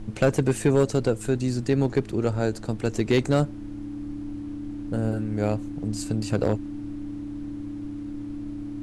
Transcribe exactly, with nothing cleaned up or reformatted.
komplette Befürworter für diese Demo gibt oder halt komplette Gegner. Ähm, ja, und das finde ich halt auch